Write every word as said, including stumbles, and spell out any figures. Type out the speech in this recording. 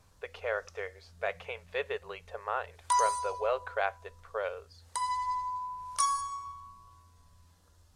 the characters that came vividly to mind from the well-crafted prose.